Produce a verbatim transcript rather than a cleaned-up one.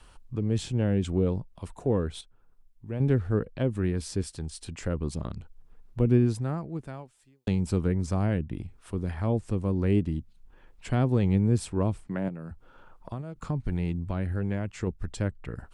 The missionaries will, of course, render her every assistance to Trebizond, but it is not without feelings of anxiety for the health of a lady traveling in this rough manner, unaccompanied by her natural protector.